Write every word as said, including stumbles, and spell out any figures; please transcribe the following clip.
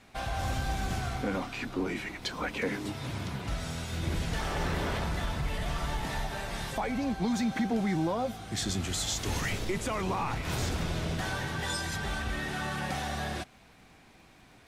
And I'll keep believing until I can. Fighting, losing people we love, this isn't just a story. It's our lives.